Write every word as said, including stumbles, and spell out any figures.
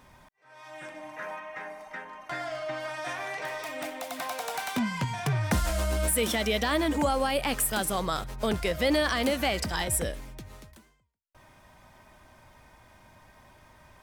Sicher dir deinen Huawei Extra Sommer und gewinne eine Weltreise.